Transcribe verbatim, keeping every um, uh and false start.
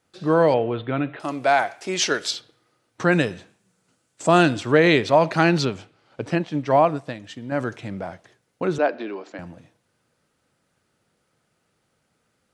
girl was going to come back. T-shirts printed, funds raised, all kinds of attention drawn to things. She never came back. What does that do to a family?